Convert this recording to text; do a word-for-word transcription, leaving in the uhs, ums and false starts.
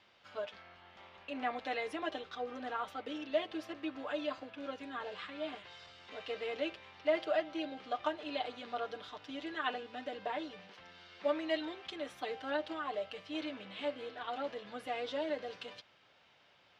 فرد: إن متلازمة القولون العصبي لا تسبب أي خطورة على الحياة، وكذلك لا تؤدي مطلقا إلى أي مرض خطير على المدى البعيد. ومن الممكن السيطرة على كثير من هذه الأعراض المزعجة لدى الكثير